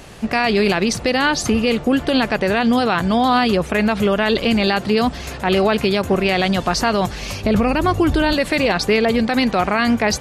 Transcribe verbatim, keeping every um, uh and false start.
Y hoy la víspera sigue el culto en la Catedral Nueva. No hay ofrenda floral en el atrio, al igual que ya ocurría el año pasado. El programa cultural de ferias del Ayuntamiento arranca este